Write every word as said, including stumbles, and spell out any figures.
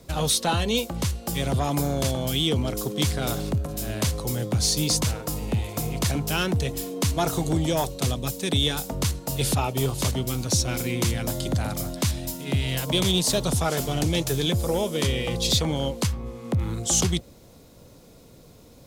A Ostani eravamo io, Marco Pica eh, come bassista e, e cantante, Marco Gugliotta alla batteria e Fabio, Fabio Baldassarri alla chitarra. E abbiamo iniziato a fare banalmente delle prove e ci siamo mh, subito